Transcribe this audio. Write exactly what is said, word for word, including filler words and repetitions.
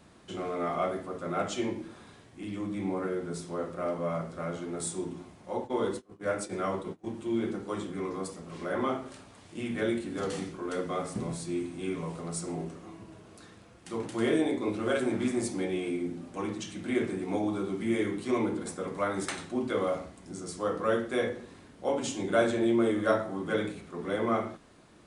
na adekvatan način i ljudi moraju da svoja prava traže na sudu. Oko eksproprijacije na autoputu je također bilo dosta problema i veliki deo tih problema snosi i lokalna samouprava. Dok pojedini kontroverzni biznismeni i politički prijatelji mogu da dobijaju kilometre staroplaninskih puteva za svoje projekte, obični građani imaju jako velikih problema